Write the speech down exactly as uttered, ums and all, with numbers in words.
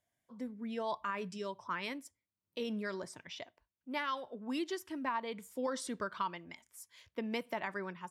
the real ideal clients in your listenership. Now, we just combated four super common myths. The myth that everyone has